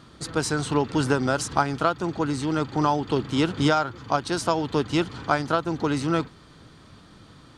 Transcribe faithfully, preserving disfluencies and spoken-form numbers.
Pe sensul opus de mers, a intrat în coliziune cu un autotir, iar acest autotir a intrat în coliziune cu